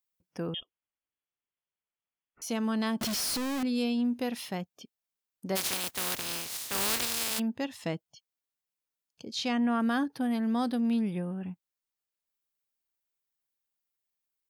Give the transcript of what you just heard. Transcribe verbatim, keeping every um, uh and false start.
Siamo nati soli e imperfetti, da genitori soli e imperfetti, che ci hanno amato nel modo migliore.